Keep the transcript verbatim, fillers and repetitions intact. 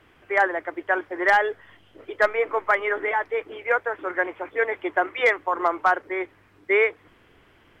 de la Capital Federal y también compañeros de A T E y de otras organizaciones que también forman parte de